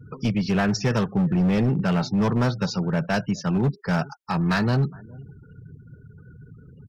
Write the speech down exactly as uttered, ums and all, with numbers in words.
i vigilància del compliment de les normes de seguretat i salut que emanen